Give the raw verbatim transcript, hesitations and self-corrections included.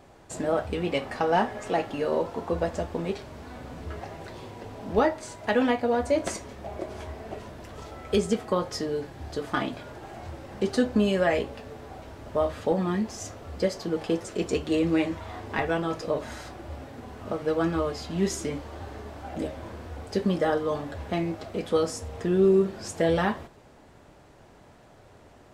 Smell even the color, it's like your cocoa butter pomade. What I don't like about it, it's difficult to to find. It took me like about four months just to locate it again when I ran out of of the one I was using. Yeah, it took me that long, and it was through Stella.